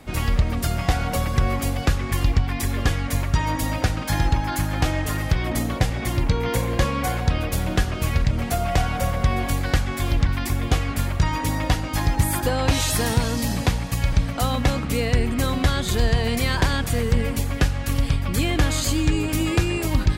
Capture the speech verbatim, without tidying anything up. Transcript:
Stoisz sam, obok biegną marzenia, a ty nie masz sił